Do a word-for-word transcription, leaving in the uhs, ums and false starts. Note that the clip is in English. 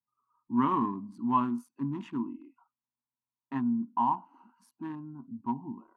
Rhodes was initially an off-spin bowler.